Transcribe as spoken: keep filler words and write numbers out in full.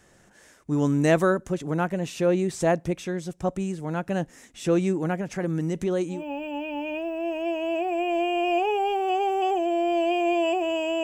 We will never push. We're not going to show you sad pictures of puppies. We're not going to show you. We're not going to try to manipulate you.